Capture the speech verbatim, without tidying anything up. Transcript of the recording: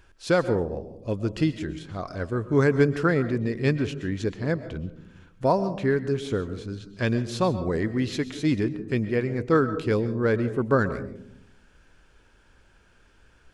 Several of the teachers, however, who had been trained in the industries at Hampton, volunteered their services, and in some way we succeeded in getting a third kiln ready for burning.